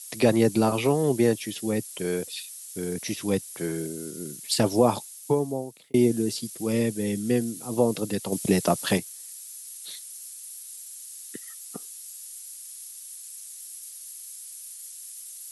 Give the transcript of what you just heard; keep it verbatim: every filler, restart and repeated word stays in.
gagner de l'argent ou bien tu souhaites, heu heu, tu souhaites, heu, savoir comment créer le site web et même à vendre des templates après?